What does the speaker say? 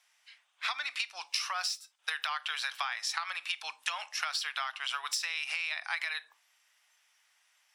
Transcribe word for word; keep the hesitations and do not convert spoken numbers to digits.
How many people trust their doctor's advice? How many people don't trust their doctors or would say, hey, I, I got to